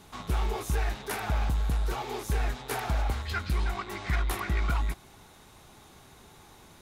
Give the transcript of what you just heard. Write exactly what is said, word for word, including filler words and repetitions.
Dans mon secteur, dans mon secteur, chaque jour on y crève, on y meurt.